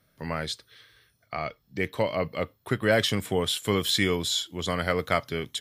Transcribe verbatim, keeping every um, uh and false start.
compromised. Uh, they call a, a quick reaction force full of SEALs was on a helicopter to